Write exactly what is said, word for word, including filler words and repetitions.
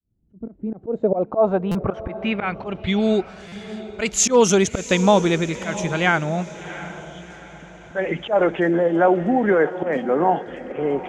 Sopraffina forse qualcosa di in prospettiva ancora più prezioso rispetto a Immobile per il calcio italiano? Beh, è chiaro che l'augurio è quello, no? Che